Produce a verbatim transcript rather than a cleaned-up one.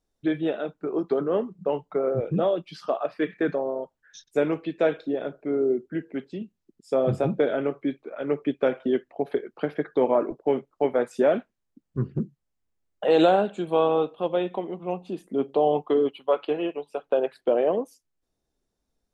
deviens un peu autonome. Donc euh, Mhm, là, tu seras affecté dans un hôpital qui est un peu plus petit. Ça mhm, s'appelle un hôpital, un hôpital qui est profé- préfectoral ou pro- provincial. mhm. Et là, tu vas travailler comme urgentiste le temps que tu vas acquérir une certaine expérience.